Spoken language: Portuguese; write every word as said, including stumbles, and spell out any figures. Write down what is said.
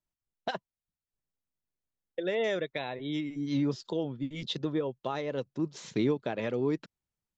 Lembra, cara? E, e os convites do meu pai era tudo seu, cara. Era oito